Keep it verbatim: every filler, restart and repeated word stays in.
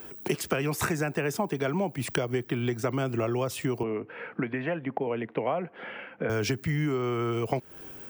Expérience très intéressante également, puisqu'avec l'examen de la loi sur euh, le dégel du corps électoral, euh, j'ai pu euh, rencontrer